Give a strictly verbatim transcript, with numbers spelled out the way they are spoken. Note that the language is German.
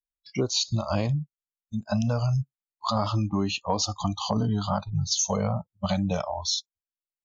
stürzten ein, in anderen brachen durch außer Kontrolle geratenes Feuer Brände aus.